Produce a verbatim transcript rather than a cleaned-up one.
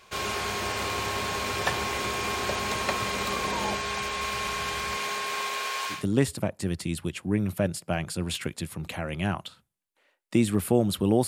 The list of activities which ring-fenced banks are restricted from carrying out. These reforms will also